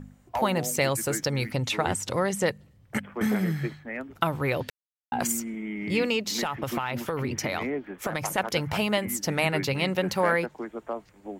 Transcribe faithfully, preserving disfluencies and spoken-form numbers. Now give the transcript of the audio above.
point of sale system you can trust, or is it a real P S? You need Shopify for retail. From accepting payments to managing inventory,